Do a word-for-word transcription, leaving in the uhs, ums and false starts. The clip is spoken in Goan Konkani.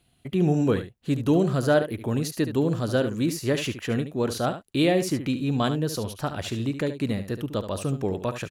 टी मुंबय ही दोन हजार एकुणीस ते दोन हजार वीस ह्या शिक्षणीक वर्सा ए.आय.सी.टी.ई मान्य संस्था आशिल्ली काय कितें तें तूं तपासून पळोवपाक शकता?